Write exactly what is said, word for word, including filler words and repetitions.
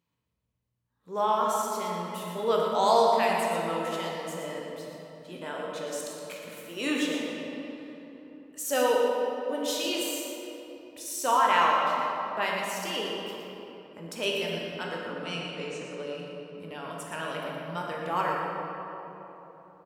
lost and full of all kinds of emotions and, you know, just confusion. So when she's sought out by mistake and taken under her wing, basically, you know, it's kind of like a mother-daughter